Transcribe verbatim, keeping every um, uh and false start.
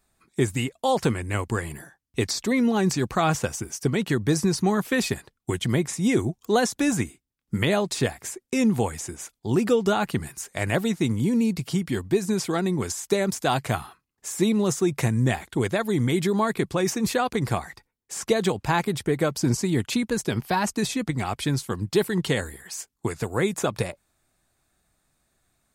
is the ultimate no-brainer. It streamlines your processes to make your business more efficient, which makes you less busy. Mail checks, invoices, legal documents, and everything you need to keep your business running with Stamps dot com. Seamlessly connect with every major marketplace and shopping cart. Schedule package pickups and see your cheapest and fastest shipping options from different carriers with rates up to